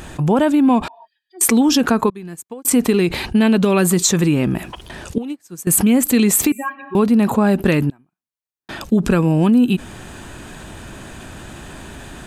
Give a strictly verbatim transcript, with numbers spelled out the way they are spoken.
boravimo služe kako bi nas podsjetili na nadolazeće vrijeme. U njih su se smjestili svi dani godine koja je pred nama. Upravo oni i